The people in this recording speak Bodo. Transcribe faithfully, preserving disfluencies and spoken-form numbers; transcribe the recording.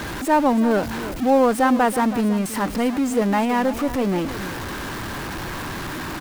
जाबावनो बर' जाम्बा जाम्बिनि सानथाइ बिजिरनाय आरो फोथायनाय।